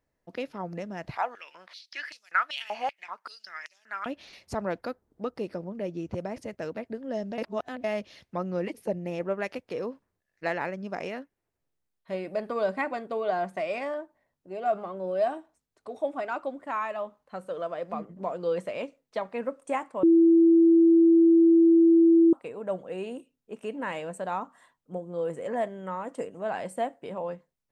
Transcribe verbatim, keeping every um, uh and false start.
Một cái phòng để mà thảo luận trước khi mà nói với ai hết. Đó, cứ ngồi đó nói, xong rồi có bất kỳ cần vấn đề gì thì bác sẽ tự bác đứng lên, bác nói: "Ê, mọi người listen nè", bla bla các kiểu. Đại loại là như vậy á. Thì bên tôi là khác, bên tôi là sẽ kiểu là mọi người á cũng không phải nói công khai đâu, thật sự là vậy. Bọn ừ. mọi người sẽ trong cái group chat thôi, kiểu đồng ý ý kiến này, và sau đó một người sẽ lên nói chuyện với lại sếp vậy thôi.